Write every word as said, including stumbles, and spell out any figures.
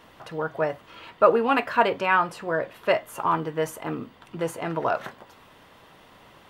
to work with. But we want to cut it down to where it fits onto this, um, this envelope.